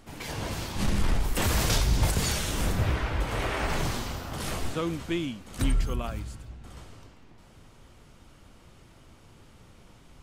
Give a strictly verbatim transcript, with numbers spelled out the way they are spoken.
Zone B neutralized.